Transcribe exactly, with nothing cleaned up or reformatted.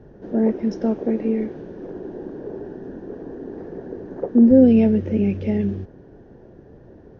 Or I can stop right here. I'm doing everything I can.